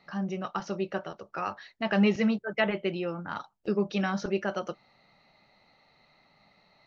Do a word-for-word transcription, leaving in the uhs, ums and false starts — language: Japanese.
感じの遊び方とか、なんかネズミとじゃれてるような動きの遊び方とか、